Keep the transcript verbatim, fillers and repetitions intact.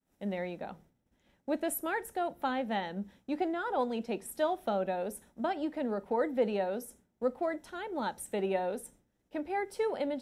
And there you go. With the SmartScope five M, you can not only take still photos, but you can record videos, record time-lapse videos, compare two images